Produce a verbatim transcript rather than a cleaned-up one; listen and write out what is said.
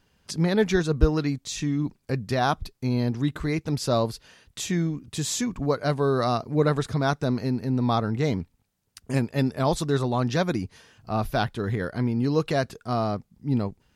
managers' ability to adapt and recreate themselves to to suit whatever uh, whatever's come at them in, in the modern game. And, and and also there's a longevity uh, factor here. I mean, you look at uh, you know